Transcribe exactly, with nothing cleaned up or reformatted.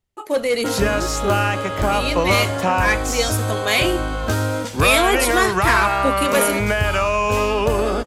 poderes juntos like e né, a criança também, ela desmarcar, porque vai ser